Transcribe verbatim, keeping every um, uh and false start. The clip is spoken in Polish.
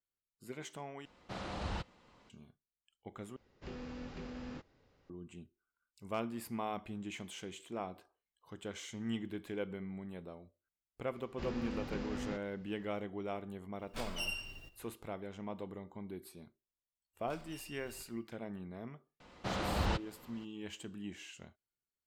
Zresztą okazuje ludzi. Valdis ma pięćdziesiąt sześć lat, chociaż nigdy tyle bym mu nie dał. Prawdopodobnie dlatego, że biega regularnie w maratonach, co sprawia, że ma dobrą kondycję. Valdis jest luteraninem, jest mi jeszcze bliższy.